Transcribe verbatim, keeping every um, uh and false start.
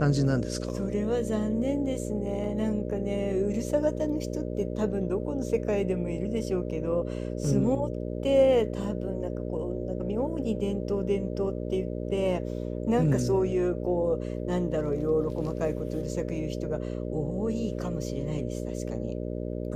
感じなんですか？それは残念ですね。なんかね、うるさ型の人って多分どこの世界でもいるでしょうけど、相撲っうん。て多分なんかこう、なんか妙に伝統伝統って言って、なんかそううん。いうこう、なんだろう、いろいろ細かいことうるさく言う人が多いかもしれないです、確かに。